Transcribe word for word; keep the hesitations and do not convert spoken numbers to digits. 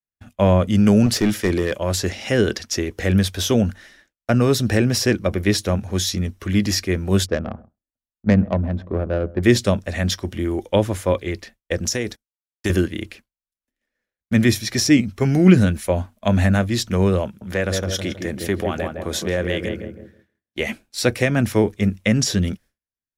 og i nogle tilfælde også hadet til Palmes person, var noget, som Palme selv var bevidst om hos sine politiske modstandere. Men om han skulle have været bevidst om, at han skulle blive offer for et attentat, det ved vi ikke. Men hvis vi skal se på muligheden for, om han har vidst noget om, hvad der skulle ske den februarnat på Sværvæggen, ja, så kan man få en antydning